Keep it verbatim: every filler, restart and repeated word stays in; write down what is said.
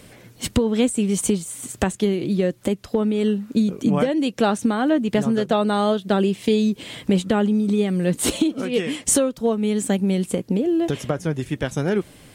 Pour vrai, c'est, c'est, c'est parce qu'il y a peut-être trois mille. Ils il ouais. donnent des classements, là, des personnes de ton âge, dans les filles, mais je suis dans les millièmes, là, tu sais. Okay. Sur trois mille, cinq mille, sept mille. Là. T'as-tu battu un défi personnel ou?